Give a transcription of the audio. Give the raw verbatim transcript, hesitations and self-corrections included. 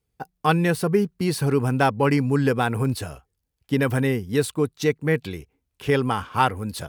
अन्य सबै पिसहरूभन्दा बढी मूल्यवान हुन्छ किनभने यसको चेकमेटले खेलमा हार हुन्छ।